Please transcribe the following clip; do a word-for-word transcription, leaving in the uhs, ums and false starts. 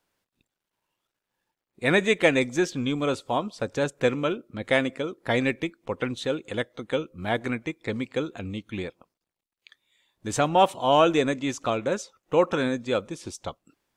Energy can exist in numerous forms such as thermal, mechanical, kinetic, potential, electrical, magnetic, chemical and nuclear. The sum of all the energy is called as total energy of the system.